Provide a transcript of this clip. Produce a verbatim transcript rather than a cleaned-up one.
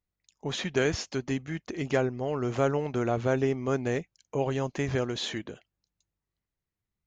Au sud-est débute également le vallon de la vallée Monnet, orienté vers le sud.